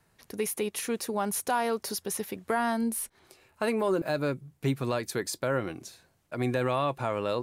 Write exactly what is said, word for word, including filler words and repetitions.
Do they stay true to one style, to specific brands? I think more than ever, people like to experiment. I mean, there are parallels.